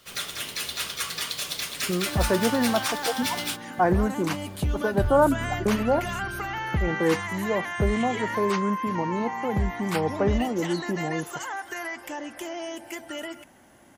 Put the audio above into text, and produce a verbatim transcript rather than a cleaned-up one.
O sea, yo soy el más pequeño al último. O sea, de toda mi familia, entre tíos, primos, yo soy el último nieto, el último primo y el último hijo.